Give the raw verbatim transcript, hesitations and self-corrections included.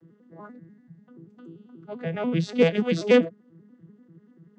Okay, now we skip. We skip.